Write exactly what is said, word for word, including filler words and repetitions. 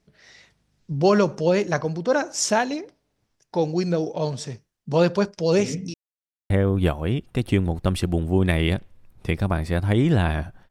Vos lo podés, la computadora sale con Windows once. Vos después podés... Theo dõi cái chuyên mục Tâm sự buồn vui này á, thì các bạn sẽ thấy là